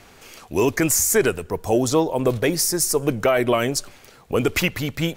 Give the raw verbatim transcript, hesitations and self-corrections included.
will consider the proposal on the basis of the guidelines when the P P P